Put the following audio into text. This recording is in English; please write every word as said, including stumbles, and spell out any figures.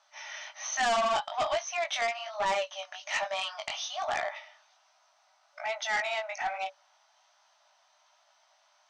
So, what was your journey like in becoming a healer? My journey in becoming a